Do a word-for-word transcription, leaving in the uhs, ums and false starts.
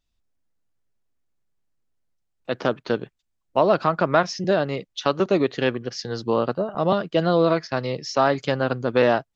E tabii tabii. Valla kanka Mersin'de hani çadır da götürebilirsiniz bu arada. Ama genel olarak hani sahil kenarında veya